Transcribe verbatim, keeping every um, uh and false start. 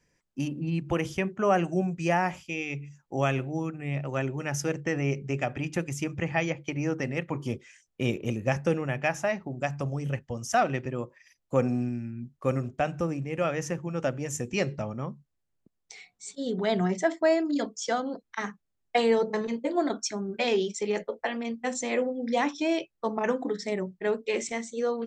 Y, y, por ejemplo, algún viaje o, algún, eh, o alguna suerte de, de capricho que siempre hayas querido tener, porque eh, el gasto en una casa es un gasto muy responsable, pero con, con un tanto dinero a veces uno también se tienta, ¿o no? Sí, bueno, esa fue mi opción A, pero también tengo una opción B y sería totalmente hacer un viaje, tomar un crucero. Creo que ese ha sido